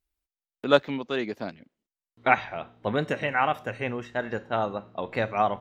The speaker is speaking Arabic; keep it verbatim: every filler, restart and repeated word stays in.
لكن بطريقه ثانيه. احا طب انت الحين عرفت الحين وش هرجه هذا او كيف عارف؟